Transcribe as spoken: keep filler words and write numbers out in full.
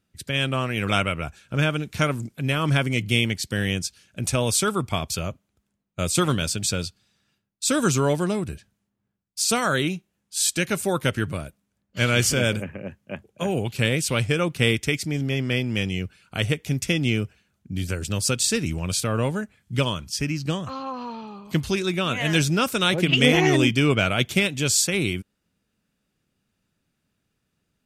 expand on it, you know, blah, blah, blah. I'm having kind of, now I'm having a game experience until a server pops up. A server message says, servers are overloaded. Sorry, stick a fork up your butt. And I said, oh, okay. So I hit okay. It takes me to the main, main menu. I hit continue. There's no such city. You want to start over? Gone. City's gone. Oh, completely gone. Yeah. And there's nothing I can okay. manually do about it. I can't just save.